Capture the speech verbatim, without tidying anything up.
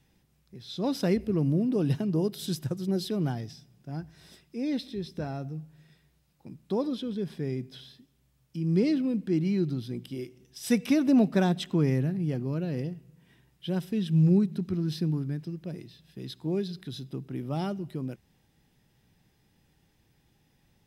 É só sair pelo mundo olhando outros estados nacionais. Tá? Este estado, com todos os seus defeitos, e mesmo em períodos em que sequer democrático era, e agora é, já fez muito pelo desenvolvimento do país. Fez coisas que o setor privado, que o mercado